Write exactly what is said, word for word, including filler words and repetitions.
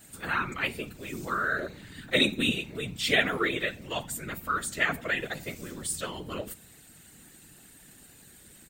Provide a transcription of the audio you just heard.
um, I think we were, I think we, we generated looks in the first half, but I, I think we were still a little